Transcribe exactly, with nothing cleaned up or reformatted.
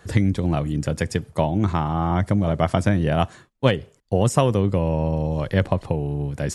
聽眾留言就直接講下今個禮拜發生嘅嘢啦。喂，我收到個 AirPods Pro 第